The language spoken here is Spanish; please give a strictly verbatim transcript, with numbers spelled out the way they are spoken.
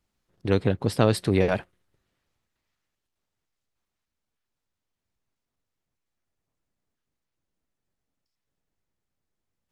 de lo que le ha costado estudiar.